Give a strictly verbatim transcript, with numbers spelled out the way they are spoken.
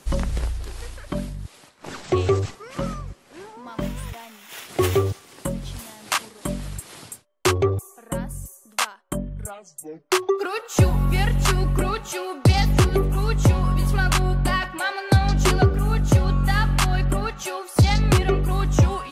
Мама с Даней. Начинаем урок. Раз, два. Раз, два. Кручу, верчу, кручу, бедствую, кручу. Ведь могу так, мама научила. Кручу тобой, кручу, всем миром кручу.